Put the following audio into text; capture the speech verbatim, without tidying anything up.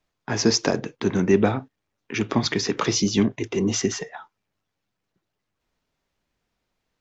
À ce stade de nos débats, je pense que ces précisions étaient nécessaires.